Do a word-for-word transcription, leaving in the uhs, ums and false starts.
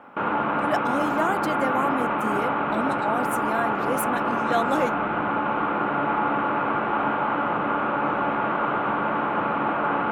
Böyle aylarca devam ettiği ama artık yani resmen illallah et